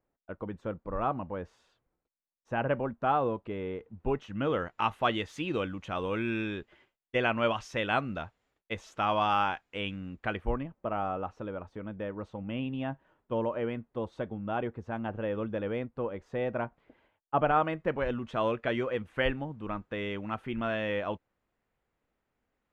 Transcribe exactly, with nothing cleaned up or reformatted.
al comienzo del programa, pues se ha reportado que Butch Miller ha fallecido. El luchador de la Nueva Zelanda estaba en California para las celebraciones de WrestleMania, todos los eventos secundarios que sean alrededor del evento, etcétera. Aparentemente, pues el luchador cayó enfermo durante una firma de